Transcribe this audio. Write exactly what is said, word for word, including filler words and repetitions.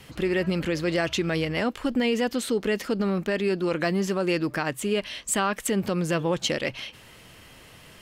Privrednim proizvođačima je neophodna i zato su u prethodnom periodu organizovali edukacije sa akcentom za voćare.